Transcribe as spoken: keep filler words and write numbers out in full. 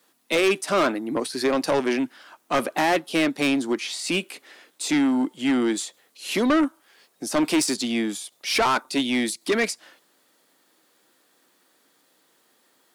a ton, and you mostly see it on television, of ad campaigns which seek to use humor, in some cases to use shock, to use gimmicks,